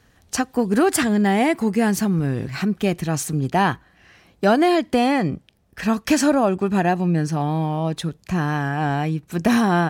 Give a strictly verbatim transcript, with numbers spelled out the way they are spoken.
첫 곡으로 장은아의 고귀한 선물 함께 들었습니다. 연애할 땐 그렇게 서로 얼굴 바라보면서 좋다, 이쁘다